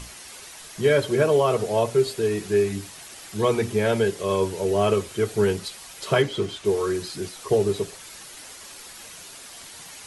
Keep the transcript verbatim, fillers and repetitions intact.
Yes, we had a lot of Office. They they run the gamut of a lot of different types of stories. It's called as a